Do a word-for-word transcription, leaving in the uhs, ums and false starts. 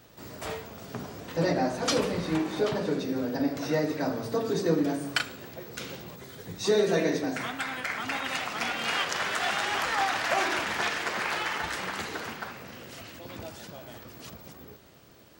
ただいま佐藤選手負傷箇所治療のため試合時間をストップしております。試合を再開します。